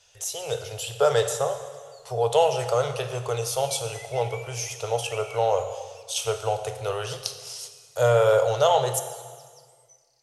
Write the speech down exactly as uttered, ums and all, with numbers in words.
Médecine, je ne suis pas médecin. Pour autant, j'ai quand même quelques connaissances, du coup, un peu plus justement sur le plan, euh, sur le plan technologique. Euh, on a en médecine